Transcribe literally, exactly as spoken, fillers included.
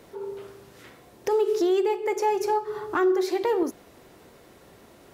তুমি কি দেখতে চাইছো আমি তো সেটাই বুঝতে